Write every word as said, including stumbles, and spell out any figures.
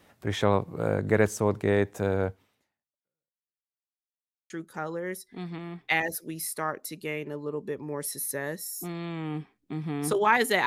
prišiel uh, Gareth Southgate. Uh, True colors mm-hmm. as we start to gain a little bit more success. Mm, mm-hmm. So why is that?